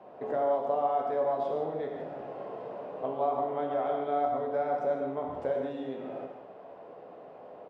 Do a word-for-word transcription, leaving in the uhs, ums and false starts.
وطاعة رسولك. اللهم اجعلنا هداة مهتدين